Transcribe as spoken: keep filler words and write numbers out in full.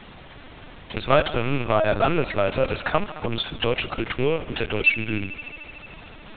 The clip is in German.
Des Weiteren war er Landesleiter des Kampfbunds für Deutsche Kultur und der Deutschen Bühnen.